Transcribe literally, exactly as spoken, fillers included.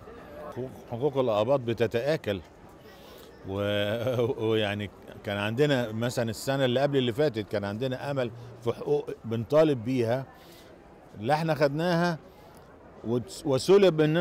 حقوق الآباط بتتآكل، ويعني كان عندنا مثلا السنة اللي قبل اللي فاتت كان عندنا أمل في حقوق بنطالب بيها، لا احنا خدناها وسلب مننا